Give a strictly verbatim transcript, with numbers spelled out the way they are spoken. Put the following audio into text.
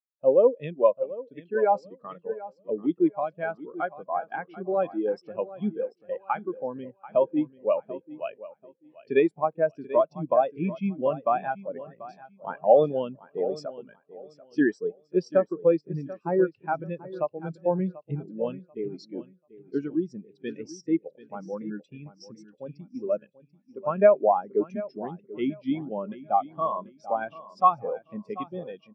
Hello and welcome Hello to the Curiosity welcome. Chronicle, a weekly podcast where I provide actionable ideas to help you build a high-performing, healthy, wealthy life. Today's podcast is brought to you by A G one by Athletic Greens, my all-in-one daily supplement. Seriously, this stuff replaced an entire cabinet of supplements for me in one daily scoop. There's a reason it's been a staple in my morning routine since twenty eleven. To find out why, go to drinkag one dot com slash Sahil and take advantage